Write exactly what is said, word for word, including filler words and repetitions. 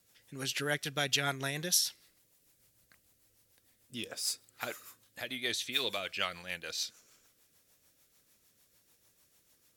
and was directed by John Landis. Yes. How how do you guys feel about John Landis?